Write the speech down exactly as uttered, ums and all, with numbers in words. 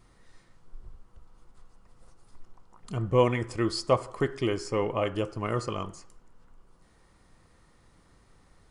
I'm burning through stuff quickly so I get to my Ursulines.